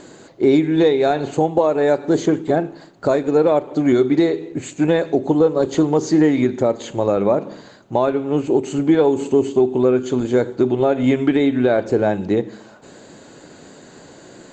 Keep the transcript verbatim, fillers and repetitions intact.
Eylül'e yani sonbahara yaklaşırken kaygıları arttırıyor. Bir de üstüne okulların açılmasıyla ilgili tartışmalar var. Malumunuz otuz bir Ağustos'ta okullar açılacaktı. Bunlar yirmi bir Eylül'e ertelendi.